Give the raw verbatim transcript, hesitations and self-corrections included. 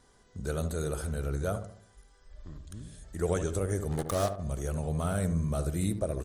delante de la Generalidad. Uh-huh. Y luego hay otra que convoca Mariano Gomá en Madrid para los